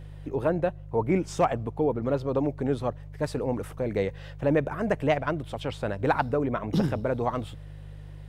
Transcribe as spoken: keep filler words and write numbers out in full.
اوغندا هو جيل صاعد بقوه بالمناسبه، وده ممكن يظهر في كاس الامم الافريقيه الجايه. فلما يبقى عندك لاعب عنده تسعتاشر سنه بيلعب دولي مع منتخب بلده وهو عنده